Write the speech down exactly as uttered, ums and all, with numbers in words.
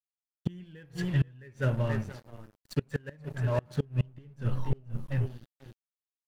He lives in Les Avants, Switzerland and also maintains a home in